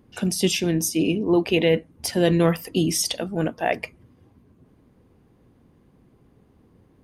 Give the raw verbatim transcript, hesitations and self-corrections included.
constituency located to the northeast of Winnipeg.